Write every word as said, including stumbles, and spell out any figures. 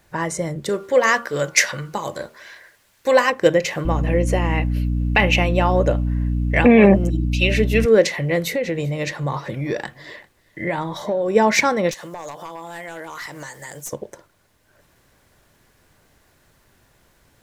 发现就是布拉格城堡的布拉格的城堡它是在半山腰的，然后你平时居住的城镇确实离那个城堡很远，然后要上那个城堡的话弯弯绕绕还蛮难走的。